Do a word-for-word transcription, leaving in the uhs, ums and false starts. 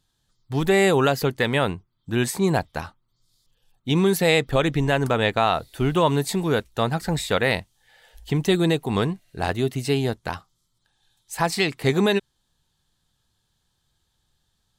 무대에 올랐을 때면 늘 신이 났다. 이문세의 별이 빛나는 밤에가 둘도 없는 친구였던 학창시절에 김태균의 꿈은 라디오 디제이였다. 사실 개그맨을